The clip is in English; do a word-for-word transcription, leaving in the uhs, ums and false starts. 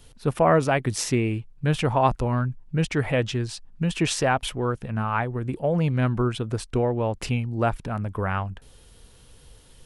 So far as I could see, Mister Hawthorne, Mister Hedges, Mister Sapsworth, and I were the only members of the Storwell team left on the ground.